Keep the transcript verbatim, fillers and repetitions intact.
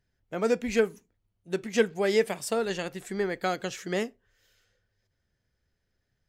Mais moi, depuis que je, depuis que je le voyais faire ça, là, j'ai arrêté de fumer, mais quand, quand je fumais,